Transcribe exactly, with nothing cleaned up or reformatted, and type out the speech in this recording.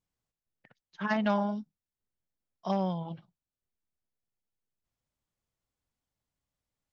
ใช่เนาะเออ